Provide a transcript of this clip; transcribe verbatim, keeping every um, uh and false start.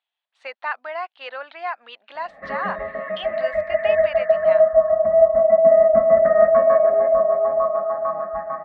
ᱥᱮᱛᱟᱜ ᱵᱮᱲᱟ ᱠᱮᱨᱚᱞ ᱨᱮᱭᱟᱜ ᱢᱤᱫ ᱜᱞᱟᱥ ᱪᱟ ᱤᱧ ᱨᱟᱹᱥᱠᱟᱹᱛᱮᱭ ᱯᱮᱨᱮᱡᱤᱧᱟ।